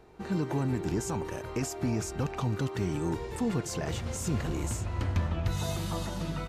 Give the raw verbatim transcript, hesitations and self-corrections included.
සිංහල ගුවන්විදුලිය සමග s b s dot com dot a u forward slash sinhalese